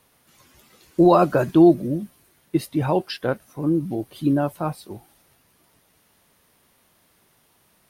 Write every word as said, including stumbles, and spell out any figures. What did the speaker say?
Ouagadougou ist die Hauptstadt von Burkina Faso.